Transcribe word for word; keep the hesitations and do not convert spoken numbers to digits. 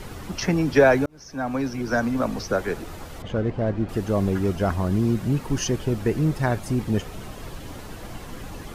چنین جریان سینمای زیرزمینی و مستقلی. اشاره کردید که جامعه جهانی میکوشه که به این ترتیب نش...